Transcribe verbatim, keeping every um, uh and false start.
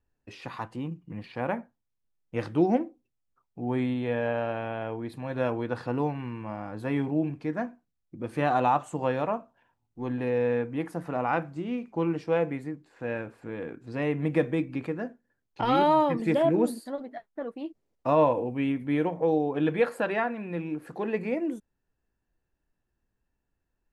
الشحاتين من الشارع، ياخدوهم وي... ويسموه ايه ده، ويدخلوهم زي روم كده، يبقى فيها ألعاب صغيرة. واللي بيكسب في الألعاب دي كل شوية بيزيد في في, في زي ميجا بيج كده كبير، اه، بيزيد مش فيه ده يا ابني اللي فلوس. كانوا بيتقتلوا فيه؟ اه، وبيروحوا اللي بيخسر يعني من ال... في كل جيمز